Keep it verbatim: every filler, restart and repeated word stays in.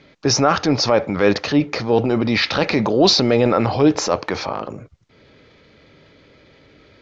Bis nach dem Zweiten Weltkrieg wurden über die Strecke große Mengen an Holz abgefahren.